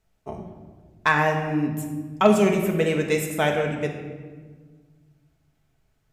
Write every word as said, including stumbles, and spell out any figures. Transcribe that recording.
And I was already familiar with this because I'd already been